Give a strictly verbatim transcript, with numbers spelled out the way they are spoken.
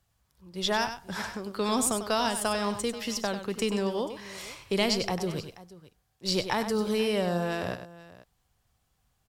Déjà, on commence encore à s'orienter plus vers le côté neuro. Et là, j'ai adoré. J'ai adoré euh,